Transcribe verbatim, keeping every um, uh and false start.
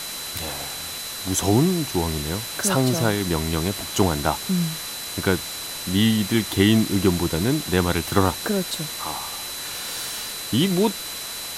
예, 무서운 조항이네요. 그렇죠. 상사의 명령에 복종한다. 음. 그러니까 니들 개인 의견보다는 내 말을 들어라. 그렇죠. 아, 이 뭐